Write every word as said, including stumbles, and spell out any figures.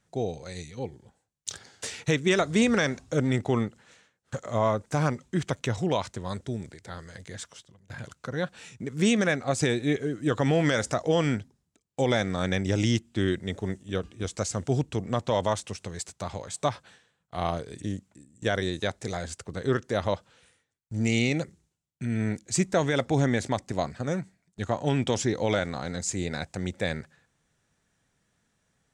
K ei ollut. Hei, vielä viimeinen niin kun, äh, tähän yhtäkkiä hulahti vaan tunti tähän meidän keskusteluun, mitä helkkaria. Viimeinen asia, joka mun mielestä on olennainen ja liittyy, niin kun, jos tässä on puhuttu NATOa vastustavista tahoista, äh, järjen jättiläisistä, kuten Yrttiaho, niin mm, sitten on vielä puhemies Matti Vanhanen, joka on tosi olennainen siinä, että miten